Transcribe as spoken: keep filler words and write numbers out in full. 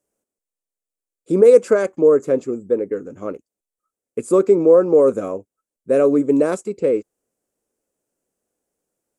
He may attract more attention with vinegar than honey. It's looking more and more, though, that it'll leave a nasty taste